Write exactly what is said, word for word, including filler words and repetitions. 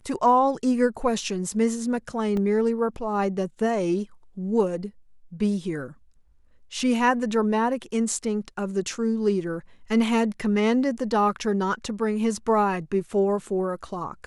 To all eager questions, Missus McLean merely replied that they would be here. She had the dramatic instinct of the true leader and had commanded the doctor not to bring his bride before four o'clock.